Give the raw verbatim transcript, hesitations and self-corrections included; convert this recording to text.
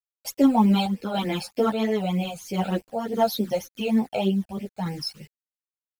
Este momento en la historia de Venecia recuerda su destino e importancia.